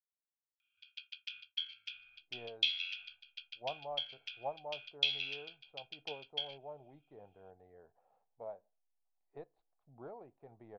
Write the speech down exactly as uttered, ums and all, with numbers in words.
is one month, one month during the year. Some people it's only one weekend during the year, but it really can be a